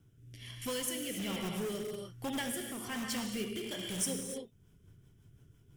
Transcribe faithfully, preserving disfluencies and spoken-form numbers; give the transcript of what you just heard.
với doanh nghiệp nhỏ và vừa cũng đang rất khó khăn trong việc tiếp cận tín dụng.